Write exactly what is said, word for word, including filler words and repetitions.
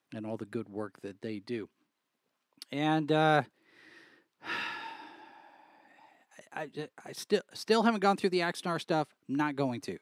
and all the good work that they do. And uh, I, I, I still still haven't gone through the Axanar stuff. I'm not going to.